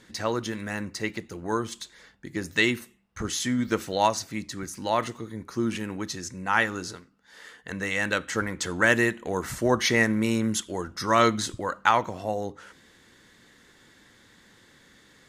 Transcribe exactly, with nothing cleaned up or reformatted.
Intelligent men take it the worst because they pursue the philosophy to its logical conclusion, which is nihilism. And they end up turning to Reddit or four chan memes or drugs or alcohol